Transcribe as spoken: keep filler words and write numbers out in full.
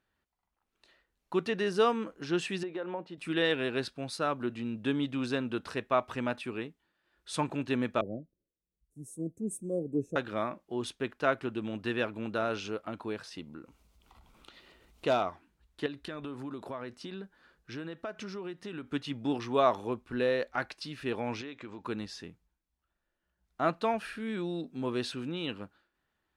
Côté des hommes, je suis également titulaire et responsable d'une demi-douzaine de trépas prématurés, sans compter mes parents, qui sont tous morts de chagrin au spectacle de mon dévergondage incoercible. Car, quelqu'un de vous le croirait-il, je n'ai pas toujours été le petit bourgeois replet, actif et rangé que vous connaissez. Un temps fut où, mauvais souvenir,